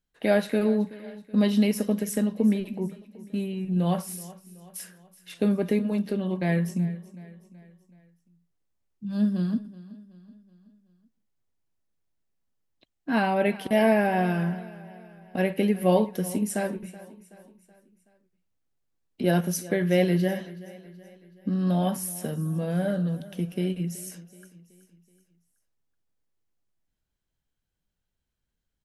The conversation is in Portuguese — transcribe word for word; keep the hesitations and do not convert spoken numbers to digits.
Porque eu acho que eu imaginei isso acontecendo comigo. E, nossa, acho que eu me botei muito no lugar, assim. Uhum. Ah, a hora que a... a hora que ele volta, assim, sabe? E ela tá super velha já. Nossa, mano, que que é isso?